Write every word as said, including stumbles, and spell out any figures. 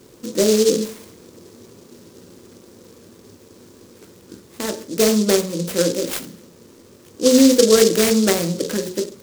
they have gangbanging tourism. We use the word gangbang because the